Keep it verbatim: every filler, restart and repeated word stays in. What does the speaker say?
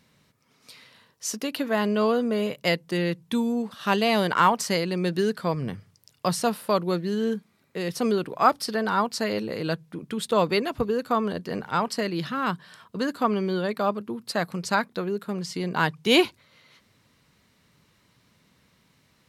Så det kan være noget med, at øh, du har lavet en aftale med vedkommende, og så får du at vide, øh, så møder du op til den aftale, eller du, du står og venter på vedkommende, at den aftale, I har, og vedkommende møder ikke op, og du tager kontakt, og vedkommende siger, nej, det